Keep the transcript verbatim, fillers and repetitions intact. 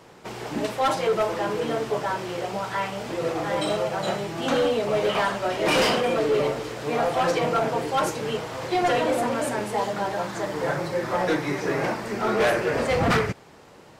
first album काम मिलनको काम लिएर म आएँ आएँ अनि तिमी मैले काम गरेँ मैले मेरो फर्स्ट एल्बमको फर्स्ट गीत जहिलेसम्म संसारमा रहन्छ